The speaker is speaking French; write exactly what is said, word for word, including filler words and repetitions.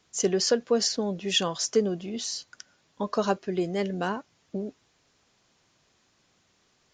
C'est le seul poisson du genre Stenodus, encore appelé Nelma ou.